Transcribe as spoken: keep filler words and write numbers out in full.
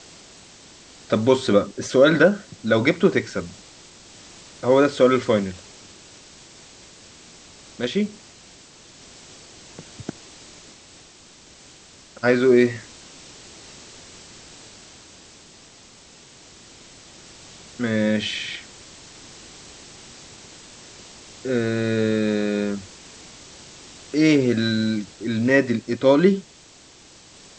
طب بص بقى السؤال ده لو جبته تكسب. هو ده السؤال الفاينل. ماشي. عايزه ايه؟ ماشي. اه... ايه ال... النادي الايطالي